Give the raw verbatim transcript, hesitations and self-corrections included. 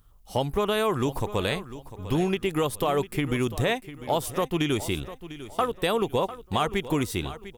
সম্প্ৰদায়ৰ লোকসকলে দুৰ্নীতিগ্ৰস্ত আৰক্ষীৰ বিৰুদ্ধে অস্ত্ৰ তুলি লৈছিল আৰু তেওঁলোকক মাৰপিট কৰিছিল।